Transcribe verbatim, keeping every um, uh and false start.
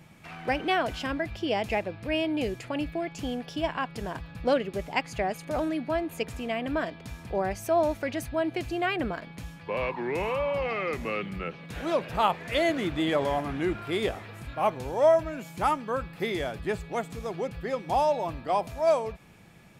Right now at Schaumburg Kia, drive a brand new twenty fourteen Kia Optima, loaded with extras for only one hundred sixty-nine dollars a month, or a Soul for just one hundred fifty-nine dollars a month. Bob Rohrman. We'll top any deal on a new Kia. Bob Rohrman's Schaumburg Kia, just west of the Woodfield Mall on Gulf Road.